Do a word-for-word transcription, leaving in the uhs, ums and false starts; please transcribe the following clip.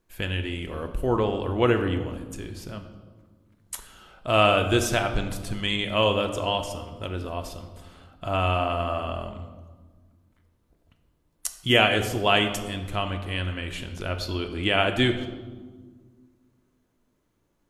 Infinity or a portal or whatever you want it to. So uh, this happened to me. Oh, that's awesome. That is awesome. Um, yeah, it's light in comic animations. Absolutely. Yeah, I do.